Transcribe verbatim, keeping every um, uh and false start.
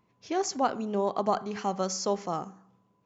Here's what we know about the harvest so far.